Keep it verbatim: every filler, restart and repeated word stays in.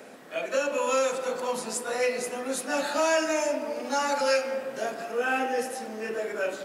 Когда бываю в таком состоянии, становлюсь нахальным, наглым, до крайности мне тогда